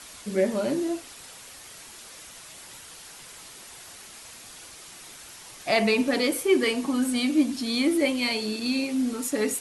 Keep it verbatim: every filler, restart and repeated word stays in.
Uberlândia. É bem parecida, inclusive dizem aí no seu